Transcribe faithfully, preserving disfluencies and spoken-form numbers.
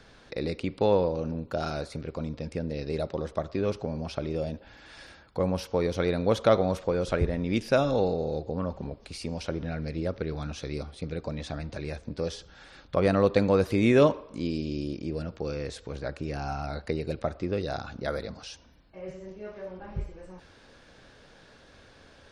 El equipo nunca, siempre con intención de, de ir a por los partidos, como hemos salido en, como hemos podido salir en Huesca, como hemos podido salir en Ibiza o como no, como quisimos salir en Almería, pero igual no se dio, siempre con esa mentalidad. Entonces, todavía no lo tengo decidido y, y bueno, pues, pues de aquí a que llegue el partido ya, ya veremos. En ese sentido, preguntan que si ves a...